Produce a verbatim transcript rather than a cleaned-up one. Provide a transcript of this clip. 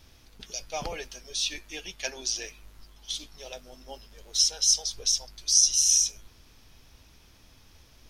La parole est à Monsieur Éric Alauzet, pour soutenir l'amendement numéro cinq cent soixante-six.